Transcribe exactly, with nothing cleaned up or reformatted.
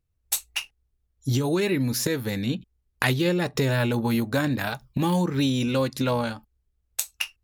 Yoweri Museveni, aye latelo lobo Uganda ma ori loc loyo.